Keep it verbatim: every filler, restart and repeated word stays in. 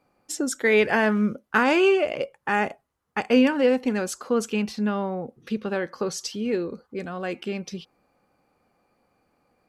This was great. Um, I, I, I, you know, the other thing that was cool is getting to know people that are close to you, you know, like getting to